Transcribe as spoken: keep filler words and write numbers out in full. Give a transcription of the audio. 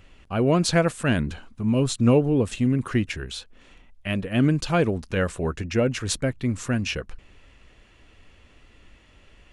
I once had a friend, the most noble of human creatures, and am entitled, therefore, to judge respecting friendship.